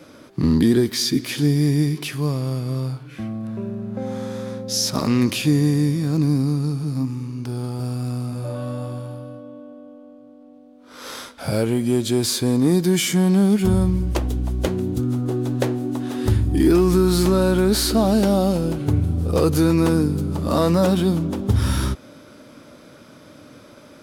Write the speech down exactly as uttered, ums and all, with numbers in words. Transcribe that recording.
Bir eksiklik var sanki yanımda. Her gece seni düşünürüm, yıldızları sayar, adını anarım.